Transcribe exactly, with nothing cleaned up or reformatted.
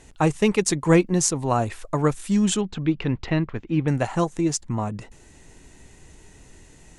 I think it's a greatness of life, a refusal to be content with even the healthiest mud.